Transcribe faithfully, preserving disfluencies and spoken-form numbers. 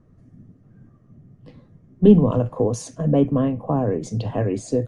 Meanwhile, of course, I made my inquiries into Harry's circumstances.